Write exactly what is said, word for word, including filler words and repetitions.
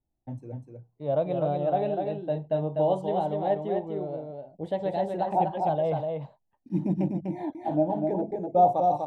يا راجل يا راجل انت انت بتبوظ لي معلوماتي وب... وشكلك عايز تضحك الناس عليا. انا ممكن اكون بقى صح.